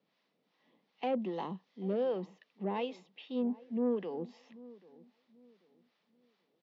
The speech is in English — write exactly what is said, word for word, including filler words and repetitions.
Edla loves Rice Pin Noodles.